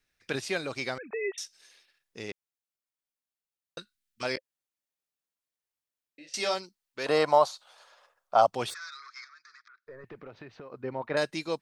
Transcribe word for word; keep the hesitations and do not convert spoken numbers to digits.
expresión, lógicamente, es eh, valga la veremos a apoyar lógicamente en este proceso democrático.